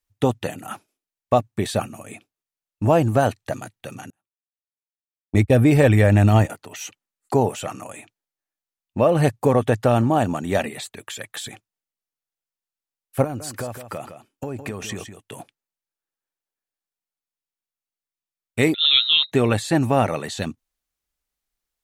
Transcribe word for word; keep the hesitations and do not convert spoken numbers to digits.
Totena, pappi sanoi, vain välttämättömän. Mikä viheliäinen ajatus, K sanoi. Valhe korotetaan maailmanjärjestykseksi. Franz Kafka, oikeusjuttu. Ei ole sen vaarallisen